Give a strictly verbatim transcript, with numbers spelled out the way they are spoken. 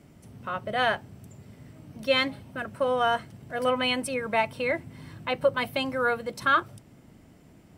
pop it up. Again, I'm going to pull uh, our little man's ear back here. I put my finger over the top,